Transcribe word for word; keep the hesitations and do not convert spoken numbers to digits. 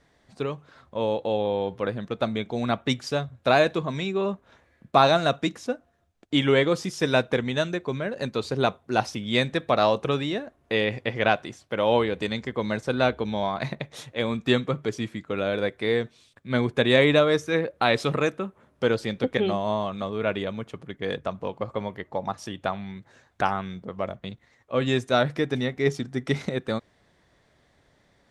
monstruo. O, o, por ejemplo, también con una pizza. Trae a tus amigos, pagan la pizza y luego si se la terminan de comer, entonces la, la siguiente para otro día es, es gratis. Pero obvio, tienen que comérsela como a- en un tiempo específico. La verdad que me gustaría ir a veces a esos retos, pero siento que Ujú. no, no duraría mucho porque tampoco es como que coma así tan tanto para mí. Oye, ¿sabes qué? Tenía que decirte que tengo